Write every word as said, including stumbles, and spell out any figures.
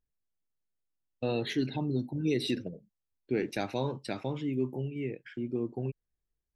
呃，是他们的工业系统。对，甲方，甲方是一个工业，是一个工业。